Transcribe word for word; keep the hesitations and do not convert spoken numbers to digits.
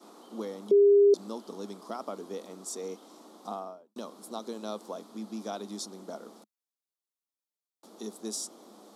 where you milk the living crap out of it and say, uh, no, it's not good enough, like, we, we got to do something better. If this